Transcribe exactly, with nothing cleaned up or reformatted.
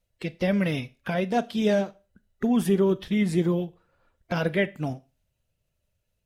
કે તેમણે કાયદાકીય ટુ ઝીરો થ્રી ઝીરો ટાર્ગેટનો